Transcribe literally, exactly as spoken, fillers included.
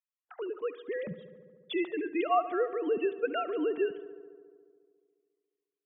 Clinical experience. Jason is the author of Religious but Not Religious.